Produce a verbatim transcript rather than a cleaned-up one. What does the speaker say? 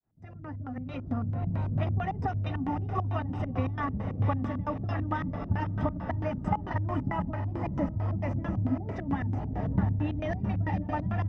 Hacemos nuestros derechos. Es por eso que nos unimos con C T A, con C T A Autónoma, para fortalecer la lucha, porque es necesario que seamos mucho más. Y le doy la palabra